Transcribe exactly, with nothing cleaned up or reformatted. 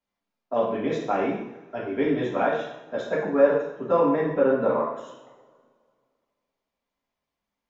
El primer espai, a nivell més baix, està cobert totalment per enderrocs.